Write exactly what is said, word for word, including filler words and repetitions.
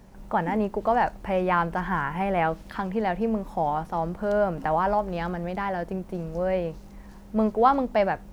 ก่อนหน้านี้กูก็แบบพยายามจะหาให้แล้วครั้งที่แล้วที่มึงขอซ้อมเพิ่มแต่ว่ารอบนี้มันไม่ได้แล้วจริงๆเว้ยมึงกูว่ามึงไปแบบ